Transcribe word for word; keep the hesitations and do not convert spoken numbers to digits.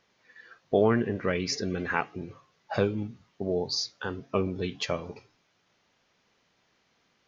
Born and raised in Manhattan, Holm was an only child.